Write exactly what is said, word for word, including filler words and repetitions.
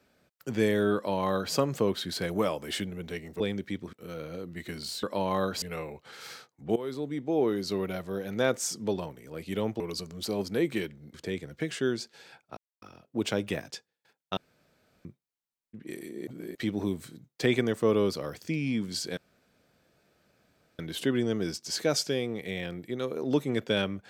there are some folks who say, well, they shouldn't have been taking blame the people uh, because there are, you know, boys will be boys or whatever, and that's baloney. Like, you don't photos of themselves naked, taking the pictures, uh, which I get. Um, people who've taken their photos are thieves, and, and distributing them is disgusting, and, you know, looking at them